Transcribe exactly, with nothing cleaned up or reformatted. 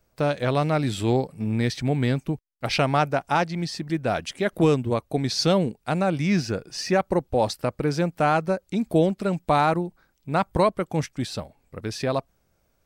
ela analisou, neste momento, a chamada admissibilidade, que é quando a comissão analisa se a proposta apresentada encontra amparo na própria Constituição, para ver se ela